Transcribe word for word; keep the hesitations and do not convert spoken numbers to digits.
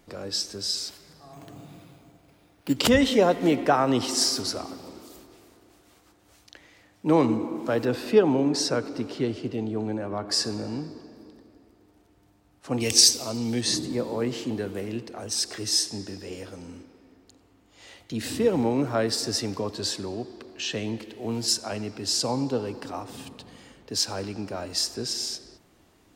Geistes. Die Kirche hat mir gar nichts zu sagen. Nun, bei der Firmung sagt die Kirche den jungen Erwachsenen, von jetzt an müsst ihr euch in der Welt als Christen bewähren. Die Firmung, heißt es im Gotteslob, schenkt uns eine besondere Kraft des Heiligen Geistes,